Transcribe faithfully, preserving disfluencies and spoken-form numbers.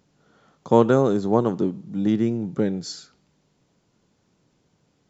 Kordel is one of the leading brands